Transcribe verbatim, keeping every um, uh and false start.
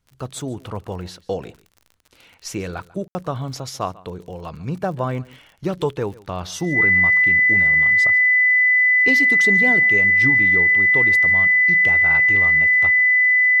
Zootropolis oli. Siellä kuka tahansa saattoi olla mitä vain ja toteuttaa suurimmatkin unelmansa. Esityksen jälkeen Judy joutui todistamaan ikävää tilannetta.